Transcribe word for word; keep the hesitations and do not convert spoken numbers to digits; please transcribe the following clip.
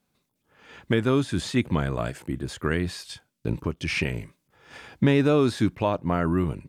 May those who seek my life be disgraced, then put to shame. May those who plot my ruin